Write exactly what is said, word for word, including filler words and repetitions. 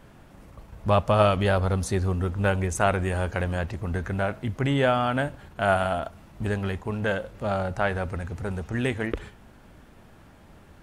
பாப்பா வியாபாரம் செய்து கொண்டிருக்கின்றார், அங்கே சாரதியாக கடமையாற்றி கொண்டிருக்கின்றார். இப்படியான விதங்களை கொண்ட தாய் தாப்பனுக்கு பிறந்த பிள்ளைகள்